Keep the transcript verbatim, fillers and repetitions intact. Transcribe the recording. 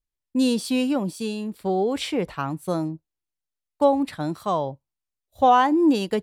你须用心扶持唐僧，功成后还你个